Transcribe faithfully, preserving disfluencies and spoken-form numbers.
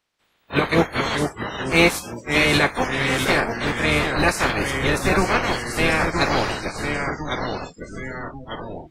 Lo que ocurre es que la convivencia entre las aves y el ser humano sea armónica.